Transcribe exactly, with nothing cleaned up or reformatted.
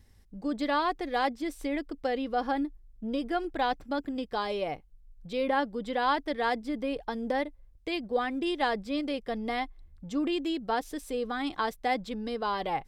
गुजरात राज्य सिड़क परिवहन निगम प्राथमक निकाय ऐ जेह्‌ड़ा गुजरात राज्य दे अंदर ते गुआंढी राज्यें दे कन्नै जुडी दी बस सेवाएं आस्तै जिम्मेवार ऐ।